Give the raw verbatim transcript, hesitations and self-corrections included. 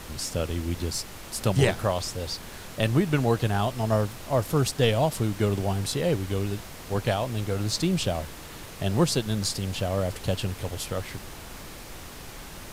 study. We just stumbled yeah. across this. And we'd been working out, and on our, our first day off, we would go to the Y M C A. We'd go to the work out and then go to the steam shower. And we're sitting in the steam shower after catching a couple structured